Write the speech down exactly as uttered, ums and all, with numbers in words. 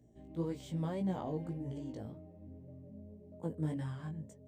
durch meine Augenlider und meine Hand.